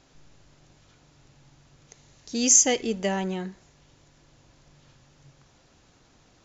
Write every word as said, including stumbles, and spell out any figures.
киса и даня